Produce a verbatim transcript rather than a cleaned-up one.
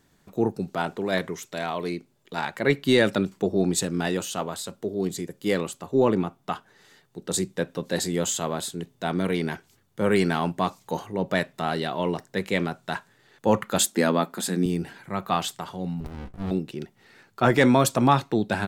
kurkunpään tulehdusta ja oli lääkäri kieltänyt puhumisen. Mä jossain vaiheessa puhuin siitä kiellosta huolimatta, mutta sitten totesin jossain vaiheessa nyt tämä mörinä, pörinä on pakko lopettaa ja olla tekemättä podcastia, vaikka se niin rakasta hommaa onkin. Kaikenmoista mahtuu tähän